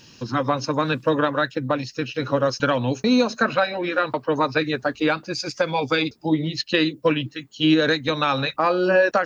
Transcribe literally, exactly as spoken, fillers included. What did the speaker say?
zaawansowany program rakiet balistycznych oraz dronów i oskarżają Iran o prowadzenie takiej antysystemowej, spójnickiej polityki regionalnej, ale tak